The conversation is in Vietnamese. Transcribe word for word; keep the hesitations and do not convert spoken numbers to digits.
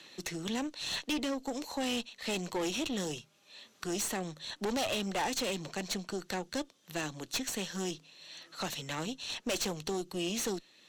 thứ lắm, đi đâu cũng khoe, khen cô ấy hết lời. Cưới xong, bố mẹ em đã cho em một căn chung cư cao cấp và một chiếc xe hơi. Khỏi phải nói, mẹ chồng tôi quý dâu